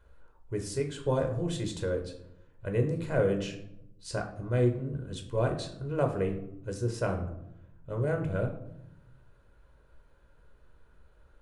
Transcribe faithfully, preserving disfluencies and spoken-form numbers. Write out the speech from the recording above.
with six white horses to it, and in the carriage sat a maiden as bright and lovely as the sun. Around her